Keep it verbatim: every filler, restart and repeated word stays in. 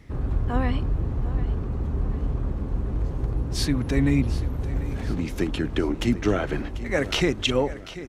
All right. All right. See what they need. Who do you think you're doing? Keep driving. I got a kid, Joe.